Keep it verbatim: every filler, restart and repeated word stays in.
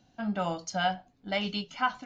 granddaughter, Lady Catherine